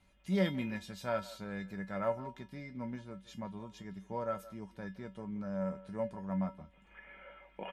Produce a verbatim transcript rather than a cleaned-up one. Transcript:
Τι έμεινε σε εσάς, κύριε Καράγλου, και τι νομίζετε ότι σηματοδότησε για τη χώρα αυτή η οχταετία των ε, τριών προγραμμάτων?